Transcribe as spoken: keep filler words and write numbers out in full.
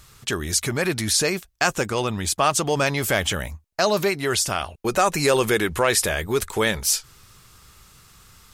is committed to safe, ethical, and responsible manufacturing. Elevate your style without the elevated price tag with Quince.